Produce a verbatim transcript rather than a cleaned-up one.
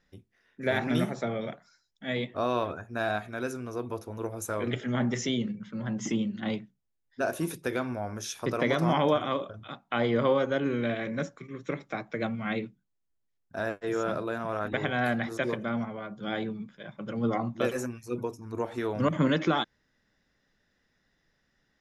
لا احنا نروح فاهمني؟ سوا بقى. ايوه. اه احنا احنا لازم نظبط ونروح سوا. اللي في المهندسين، في المهندسين ايوه. لا، في في التجمع مش في حضرموت التجمع هو, عنتر. هو ايوه هو ده ال- الناس كلها بتروح بتاع التجمع ايوه. بس ايوه، الله ينور يبقى احنا عليك نحتفل بالظبط. بقى مع بعض بقى يوم في حضرموت عنتر. لازم نظبط ونروح يوم. نروح ونطلع.